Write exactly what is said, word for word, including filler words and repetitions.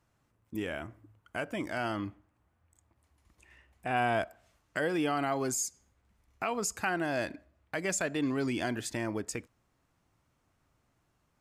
Yeah, I think um, uh, early on I was I was kind of I guess I didn't really understand what TikTok